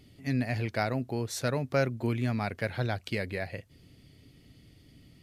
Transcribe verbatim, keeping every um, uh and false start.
इन अहलकारों को सरों पर गोलियां मारकर हलाक किया गया है।